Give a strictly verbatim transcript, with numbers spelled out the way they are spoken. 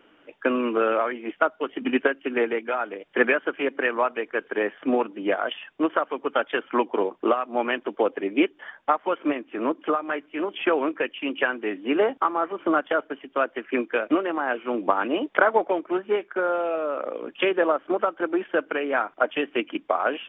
Când au existat posibilitățile legale, trebuia să fie preluat de către Smurd Iași. Nu s-a făcut acest lucru la momentul potrivit, a fost menținut, l-am mai ținut și eu încă cinci ani de zile. Am ajuns în această situație, fiindcă nu ne mai ajung banii. Trag o concluzie că cei de la Smurd ar trebui să preia acest echipaj,